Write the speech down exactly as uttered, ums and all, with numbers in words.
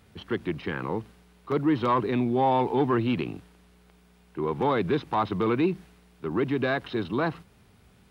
restricted channel could result in wall overheating. To avoid this possibility, the Rigidex is left